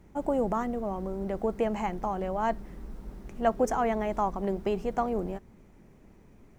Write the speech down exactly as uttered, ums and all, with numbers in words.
ว่ากูอยู่บ้านดีกว่ามึงเดี๋ยวกูเตรียมแผนต่อเลยว่าแล้วกูจะเอายังไงต่อกับหนึ่งปีที่ต้องอยู่เนี่ย